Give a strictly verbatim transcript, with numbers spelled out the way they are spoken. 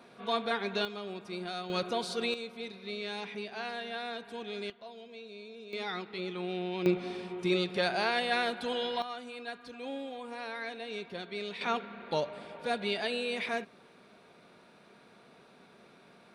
بعد موتها وتصريف الرياح آيات لقوم يعقلون تلك آيات الله نتلوها عليك بالحق فبأي حد